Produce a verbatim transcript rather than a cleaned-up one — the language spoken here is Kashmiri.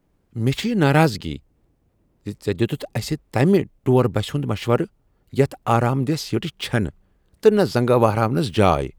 مےٚ چھ یہ ناراضگی ز ژےٚ دِیُتتھ اسہ تمہ ٹور بسہ ہنٛد مشورٕ یتھ آرام دہ سیٹہٕ چھنہٕ تہٕ نہٕ زنگہٕ وہراونس جاے۔